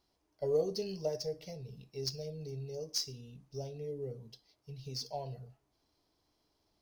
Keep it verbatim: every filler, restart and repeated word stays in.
A road in Letterkenny is named Neil T. Blaney Road in his honour.